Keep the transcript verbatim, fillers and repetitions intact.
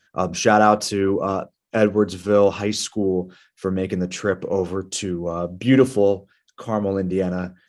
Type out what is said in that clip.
Um, shout out to uh, Edwardsville High School for making the trip over to uh, beautiful Carmel, Indiana,